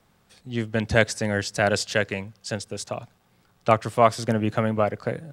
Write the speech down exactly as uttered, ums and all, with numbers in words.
you've been texting or status checking since this talk. Doctor Fox is going to be coming by to